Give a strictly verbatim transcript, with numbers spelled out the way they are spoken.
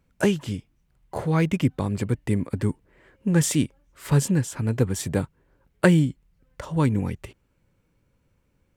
ꯑꯩꯒꯤ ꯈ꯭ꯋꯥꯏꯗꯒꯤ ꯄꯥꯝꯖꯕ ꯇꯤꯝ ꯑꯗꯨ ꯉꯁꯤ ꯐꯖꯅ ꯁꯥꯟꯅꯗꯕꯁꯤꯗ ꯑꯩ ꯊꯋꯥꯏ ꯅꯨꯡꯉꯥꯏꯇꯦ ꯫